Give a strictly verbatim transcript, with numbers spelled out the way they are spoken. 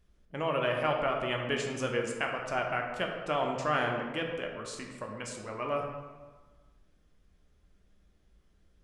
In order to help out the ambitions of his appetite, I kept on trying to get that receipt from Miss Willella.